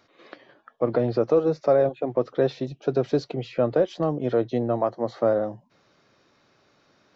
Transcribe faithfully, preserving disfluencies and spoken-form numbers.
Organizatorzy starają się podkreślić przede wszystkim świąteczną i rodzinną atmosferę